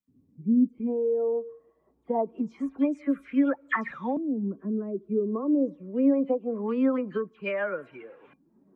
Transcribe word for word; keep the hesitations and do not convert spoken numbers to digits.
detail that it just makes you feel at home and like your mom is really taking really good care of you.